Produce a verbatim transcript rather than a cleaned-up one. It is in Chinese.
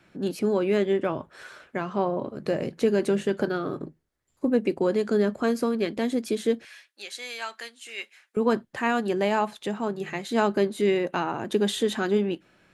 你情我愿这种。然后对这个就是可能会不会比国内更加宽松一点，但是其实也是要根据，如果他要你 lay off 之后，你还是要根据啊、呃、这个市场，就是你